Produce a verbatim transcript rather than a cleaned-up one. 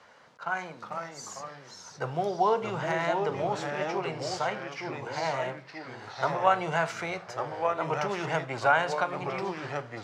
kindness. kindness. The more word the you more have, word the more spiritual have, insight you have. Number one, you have faith. Number, one, Number two, you have desires coming into you.